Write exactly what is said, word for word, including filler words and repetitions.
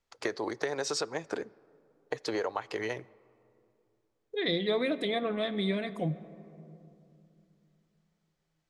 que tuviste en ese semestre estuvieron más que bien. Sí, yo hubiera tenido los nueve millones con